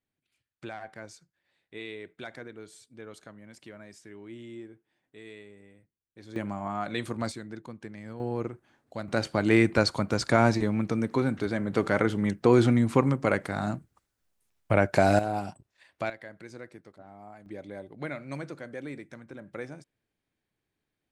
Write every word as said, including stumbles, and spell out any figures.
placas, eh, placas de los, de los camiones que iban a distribuir, eh, eso se llamaba la información del contenedor, cuántas paletas, cuántas cajas y un montón de cosas. Entonces a mí me tocaba resumir todo eso en un informe para cada, para cada, para cada empresa a la que tocaba enviarle algo. Bueno, no me tocaba enviarle directamente a la empresa.